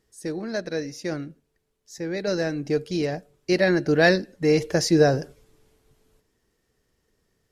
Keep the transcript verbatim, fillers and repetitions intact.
Según la tradición, Severo de Antioquía era natural de esta ciudad.